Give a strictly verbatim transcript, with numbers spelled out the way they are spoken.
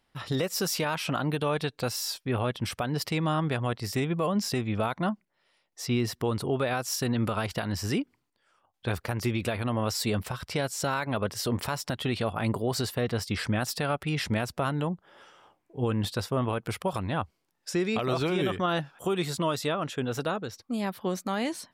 letztes Jahr schon angedeutet, dass wir heute ein spannendes Thema haben. Wir haben heute die Silvi bei uns, Silvi Wagner. Sie ist bei uns Oberärztin im Bereich der Anästhesie. Da kann Silvi gleich auch nochmal was zu ihrem Fachtierarzt sagen, aber das umfasst natürlich auch ein großes Feld, das ist die Schmerztherapie, Schmerzbehandlung. Und das wollen wir heute besprechen, ja. Silvi, auch dir nochmal fröhliches neues Jahr und schön, dass du da bist. Ja, frohes Neues.